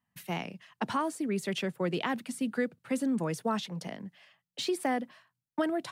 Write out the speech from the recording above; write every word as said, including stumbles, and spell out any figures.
Fay, a policy researcher for the advocacy group Prison Voice Washington. She said, when we're